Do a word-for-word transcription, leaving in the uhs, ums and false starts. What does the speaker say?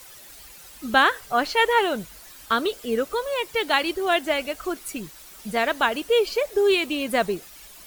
বাহ, অসাধারণ! আমি এরকমই একটা গাড়ি ধোয়ার জায়গা খুঁজছি যারা বাড়িতে এসে ধুইয়ে দিয়ে যাবে।